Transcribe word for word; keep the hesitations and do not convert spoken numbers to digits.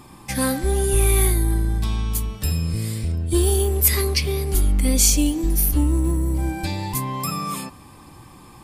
双眼隐藏着你的幸福。